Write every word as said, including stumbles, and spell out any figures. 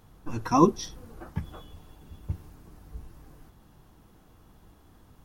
A couch?